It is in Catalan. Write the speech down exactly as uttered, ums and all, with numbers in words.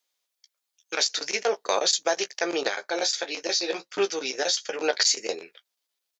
L'estudi del cos va dictaminar que les ferides eren produïdes per un accident.